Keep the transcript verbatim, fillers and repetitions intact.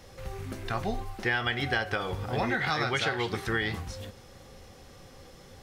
Double? Damn, I need that though. I, I wonder need, how I that's wish I rolled a three.